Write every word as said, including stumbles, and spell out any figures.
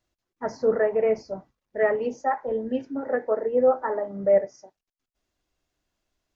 A su regreso, realiza el mismo recorrido a la inversa.